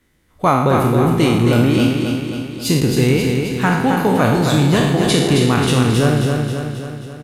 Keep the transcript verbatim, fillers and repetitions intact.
khoảng bảy phẩy bốn tỷ đô la Mỹ. Trên thực tế, Hàn Quốc không phải nước duy nhất hỗ trợ tiền mặt cho người dân.